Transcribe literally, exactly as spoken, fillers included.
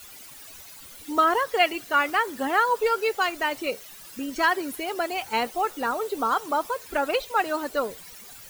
મારા ક્રેડિટ કાર્ડના ઘણા ઉપયોગી ફાયદા છે. બીજા દિવસે મને એરપોર્ટ લાઉન્જમાં મફત પ્રવેશ મળ્યો હતો.